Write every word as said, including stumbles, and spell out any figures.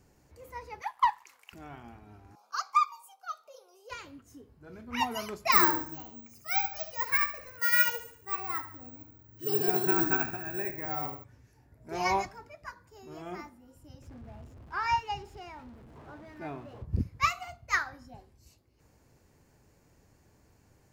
Que só já veio copinho. Ah. Olha esse copinho, gente. Dá nem pra molhar nos Então, gente, foi um vídeo rápido, mas valeu a pena. Legal. E eu com pipoca que ele ia fazer se ele soubesse. Olha ele cheirando. Ouviu o nome dele. Mas então, gente.